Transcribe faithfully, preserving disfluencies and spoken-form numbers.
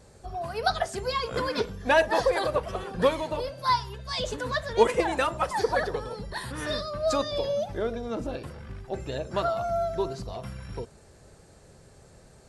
もう今から渋谷行ってもいい。なんどういうこと？どういうこと？いっぱいいっぱい人が連れて。俺にナンパしてこいってこと？ちょっとやめてくださいよ。オッケー？まだどうですか？